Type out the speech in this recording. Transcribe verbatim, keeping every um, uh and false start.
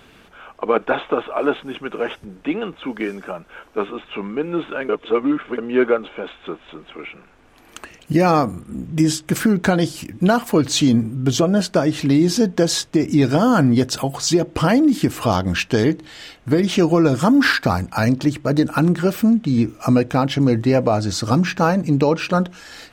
Aber dass das alles nicht mit rechten Dingen zugehen kann, das ist zumindest ein Gefühl, das bei mir ganz fest sitzt inzwischen. Ja, dieses Gefühl kann ich nachvollziehen, besonders da ich lese, dass der Iran jetzt auch sehr peinliche Fragen stellt, welche Rolle Rammstein eigentlich bei den Angriffen, die amerikanische Militärbasis Rammstein in Deutschland,